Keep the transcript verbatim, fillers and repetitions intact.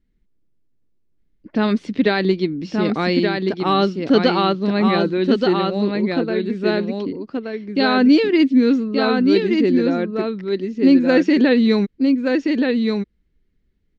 Tam spiralli gibi bir şey. Tam Ay spiralli gibi ağız, bir şey. Tadı Ay ağzıma ağız, geldi öyle tadı söyleyeyim. ağzıma O, o geldi kadar öyle güzeldi söyleyeyim. O, ki. o kadar Ya güzeldi niye ki. üretmiyorsunuz Ya abi niye böyle şeyleri üretmiyorsunuz artık? abi böyle Ne şeyleri güzel artık? şeyler yiyorum. Ne güzel şeyler yiyorum.